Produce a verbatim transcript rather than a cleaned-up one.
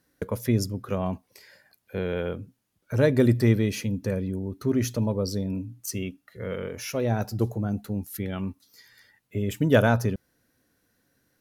a Facebookra reggeli tévés interjú, turista magazin cikk, saját dokumentumfilm, és mindjárt rátérünk